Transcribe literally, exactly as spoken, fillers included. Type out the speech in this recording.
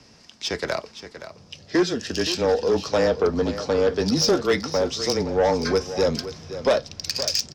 Check it out. Check it out. Here's a traditional O clamp or mini clamp, and these are great clamps. There's nothing wrong with them, but